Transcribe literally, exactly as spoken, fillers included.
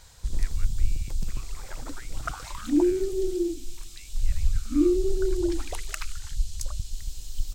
it would be totally a breeze to me getting to the